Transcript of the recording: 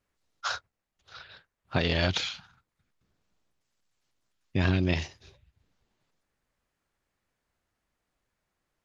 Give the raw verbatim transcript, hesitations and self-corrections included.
Hayır. Yani